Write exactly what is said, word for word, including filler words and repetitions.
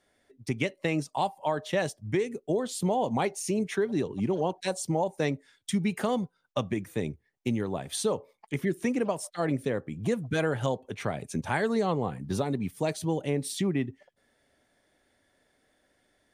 to get things off our chest, big or small. It might seem trivial. You don't want that small thing to become a big thing in your life. So if you're thinking about starting therapy, give BetterHelp a try. It's entirely online, designed to be flexible and suited